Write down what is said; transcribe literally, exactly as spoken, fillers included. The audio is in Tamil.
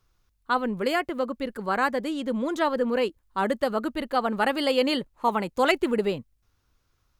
அவன் விளையாட்டு வகுப்பிற்கு வராதது இது மூன்றாவது முறை. அடுத்த வகுப்பிற்கு அவன் வரவில்லையெனில் அவனைத் தொலைத்து விடுவேன்.